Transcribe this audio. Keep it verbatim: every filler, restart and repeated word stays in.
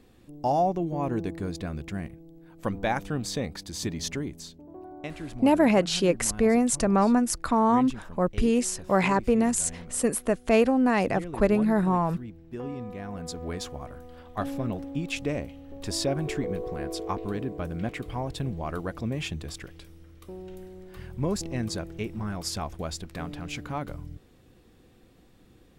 All the water that goes down the drain, from bathroom sinks to city streets, never had she experienced a moment's calm or peace or happiness since the fatal night of quitting her home. Three billion gallons of wastewater are funneled each day to seven treatment plants operated by the Metropolitan Water Reclamation District. Most ends up eight miles southwest of downtown Chicago.